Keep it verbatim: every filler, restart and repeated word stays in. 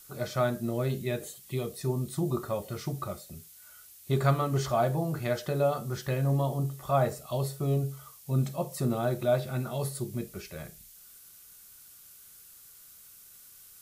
erscheint neu jetzt die Option zugekaufter Schubkasten. Hier kann man Beschreibung, Hersteller, Bestellnummer und Preis ausfüllen und optional gleich einen Auszug mitbestellen.